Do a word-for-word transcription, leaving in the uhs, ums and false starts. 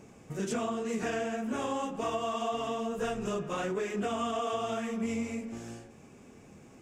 The jolly have no bar, and the byway nigh me.